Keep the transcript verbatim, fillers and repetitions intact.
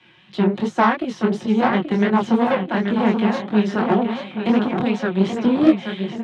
Jen Psaki, som siger, at man altså forventer, at de her gaspriser og energipriser vil stige.